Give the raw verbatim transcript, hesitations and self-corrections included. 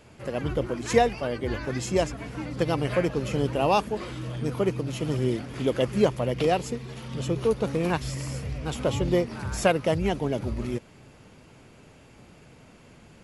Destacamento policial para que los policías tengan mejores condiciones de trabajo, mejores condiciones de, de locativas para quedarse, pero sobre todo esto genera una, una situación de cercanía con la comunidad.